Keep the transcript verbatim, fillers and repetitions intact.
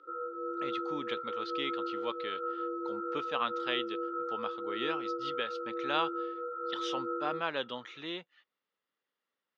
Et du coup, Jack McCloskey, quand il voit que qu'on peut faire un trade pour Maguire, il se dit, bah, ce mec-là, il ressemble pas mal à Dantley.